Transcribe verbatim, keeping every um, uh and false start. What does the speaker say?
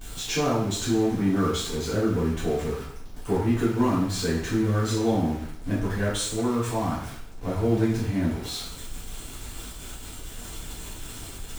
This child was too old to be nursed, as everybody told her, for he could run, say, two yards alone, and perhaps four or five, by holding to handles.